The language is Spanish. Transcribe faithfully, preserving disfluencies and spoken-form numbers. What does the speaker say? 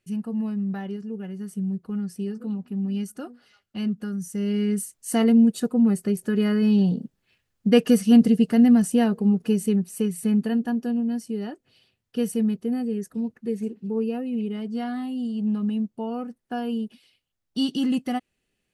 dicen como en varios lugares así muy conocidos, como que muy esto. Entonces sale mucho como esta historia de, de que se gentrifican demasiado, como que se, se centran tanto en una ciudad que se meten allí, es como decir, voy a vivir allá y no me importa y, y, y literal.